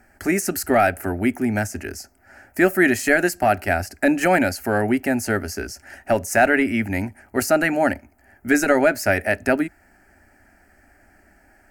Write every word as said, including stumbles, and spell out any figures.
Please subscribe for weekly messages. Feel free to share this podcast and join us for our weekend services, held Saturday evening or Sunday morning. Visit our website at w